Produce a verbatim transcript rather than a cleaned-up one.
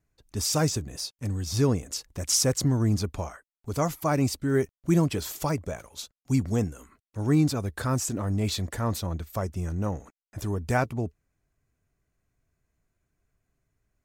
decisiveness, and resilience that sets Marines apart. With our fighting spirit, we don't just fight battles, we win them. Marines are the constant our nation counts on to fight the unknown. And through adaptable